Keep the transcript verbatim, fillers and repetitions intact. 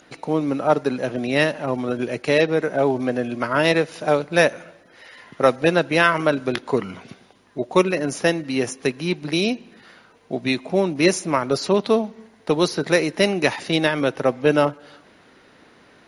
يكون من أرض الأغنياء أو من الأكابر أو من المعارف أو لا، ربنا بيعمل بالكل، وكل إنسان بيستجيب ليه وبيكون بيسمع لصوته. تبص تلاقي تنجح في نعمة ربنا